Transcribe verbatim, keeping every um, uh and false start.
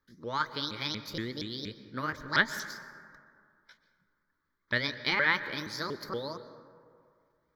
walking into the northwest. But then Eric and Zoltol